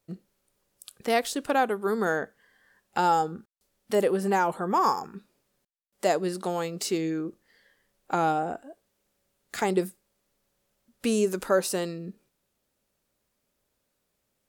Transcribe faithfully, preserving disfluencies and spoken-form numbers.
they actually put out a rumor um, that it was now her mom that was going to uh, kind of be the person